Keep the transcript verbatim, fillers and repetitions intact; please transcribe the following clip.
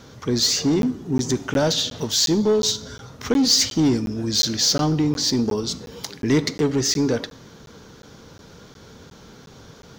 Praise him with the clash of cymbals. Praise him with resounding cymbals. Let everything that